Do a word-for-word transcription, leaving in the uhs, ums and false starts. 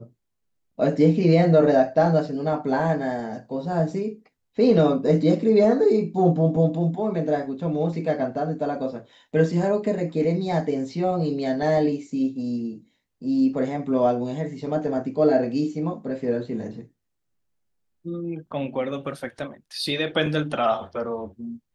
O estoy escribiendo, redactando, haciendo una plana, cosas así. Fino, estoy escribiendo y pum, pum, pum, pum, pum, mientras escucho música, cantando y toda la cosa. Pero si es algo que requiere mi atención y mi análisis y, y, por ejemplo, algún ejercicio matemático larguísimo, prefiero el silencio. Mm, Concuerdo perfectamente. Sí depende del trabajo, pero